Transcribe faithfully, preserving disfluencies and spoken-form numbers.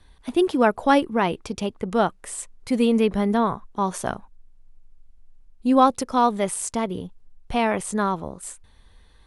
I think you are quite right to take the books to the Indépendant also. You ought to call this study Paris novels.